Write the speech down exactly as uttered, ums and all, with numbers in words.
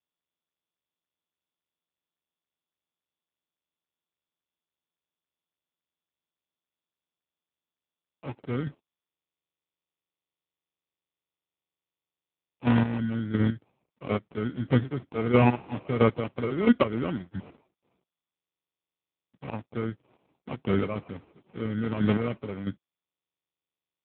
Okay. Ah, muy bien. Este, entonces podría hacer esta pregunta, digamos. Ok, ok, gracias. Eh, mira, me voy a preguntar.